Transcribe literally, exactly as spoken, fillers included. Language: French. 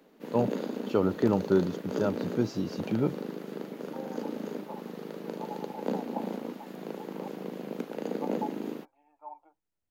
Sur lequel on peut discuter un petit peu si, si tu veux.